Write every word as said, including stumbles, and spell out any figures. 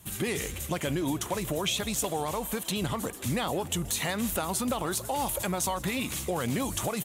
Big, like a new twenty-four Chevy Silverado fifteen hundred, now up to ten thousand dollars off M S R P, or a new twenty